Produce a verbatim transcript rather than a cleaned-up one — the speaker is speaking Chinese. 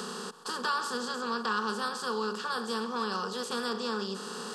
这当时是怎么打？好像是我有看到监控有，就先在店里。